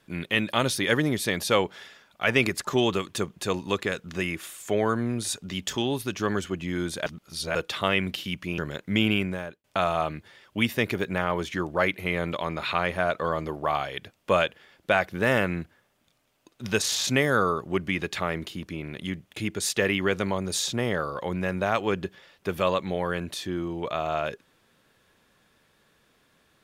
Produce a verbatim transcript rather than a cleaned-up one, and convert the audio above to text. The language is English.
And, and honestly, everything you're saying, so I think it's cool to, to to look at the forms, the tools that drummers would use as a timekeeping instrument, meaning that um, we think of it now as your right hand on the hi-hat or on the ride. But back then, the snare would be the timekeeping. You'd keep a steady rhythm on the snare, and then that would develop more into... Uh,